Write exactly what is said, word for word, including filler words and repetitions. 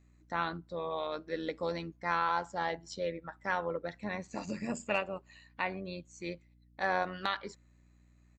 tanto delle cose in casa e dicevi, ma cavolo, perché non è stato castrato agli inizi? Ehm, ma